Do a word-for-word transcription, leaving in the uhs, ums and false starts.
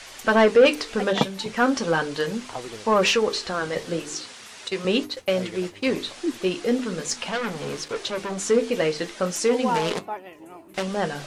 but I begged permission to come to London, for a short time at least, to meet and refute the infamous calumnies which have been circulated concerning me in Manor.